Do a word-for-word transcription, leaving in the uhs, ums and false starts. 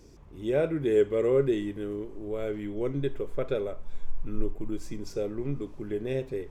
yaadude e barode ina wawi wonde to fatala nokkuɗo Sine Saloum ɗo Kulenete